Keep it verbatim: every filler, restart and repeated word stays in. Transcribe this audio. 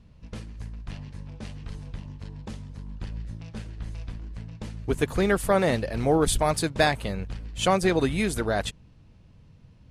With the cleaner front end and more responsive back end, Sean's able to use the ratchet